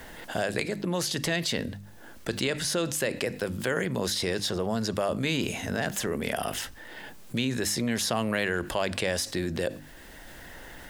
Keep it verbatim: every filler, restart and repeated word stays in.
Uh, they get the most attention. But the episodes that get the very most hits are the ones about me, and that threw me off. Me, the singer-songwriter podcast dude that